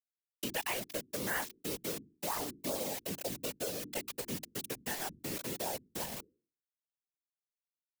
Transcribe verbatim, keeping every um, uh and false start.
die beeinflussen maßgeblich die Ausbildung und Entwicklung der künstlichen Therapie in Deutschland.